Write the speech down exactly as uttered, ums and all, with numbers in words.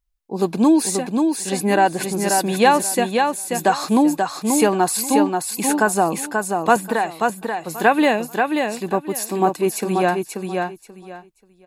Улыбнулся, улыбнулся, жизнерадостно, жизнерадостно засмеялся, вздохнул, вздохнул, сел на стул, сел на стул и сказал, и сказал: «Поздравь, поздравь, поздравляю, поздравляю», — с любопытством ответил я.